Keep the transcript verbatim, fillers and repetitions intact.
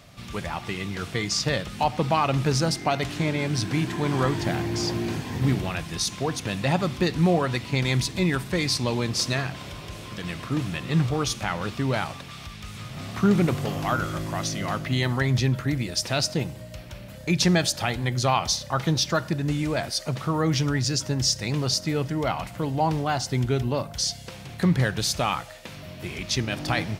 without the in-your-face hit off the bottom possessed by the Can-Am's V-twin Rotax. We wanted this Sportsman to have a bit more of the Can-Am's in-your-face low-end snap, with an improvement in horsepower throughout. Proven to pull harder across the R P M range in previous testing. H M F's Titan exhausts are constructed in the U S of corrosion-resistant stainless steel throughout for long-lasting good looks. Compared to stock, the H M F Titan